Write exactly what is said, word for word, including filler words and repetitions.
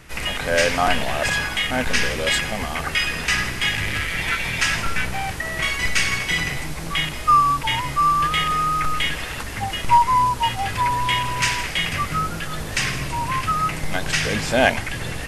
Okay, nine left. I can do this, come on. Next big thing.